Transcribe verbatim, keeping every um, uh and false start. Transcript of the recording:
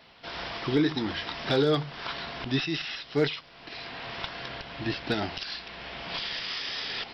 Погали снимаешь? Hello, this is first distance.